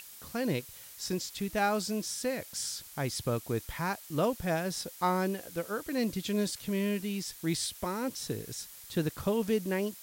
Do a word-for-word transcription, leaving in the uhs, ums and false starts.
clinic since two thousand six. I spoke with Pat Lopez on the urban indigenous community's responses to the COVID nineteen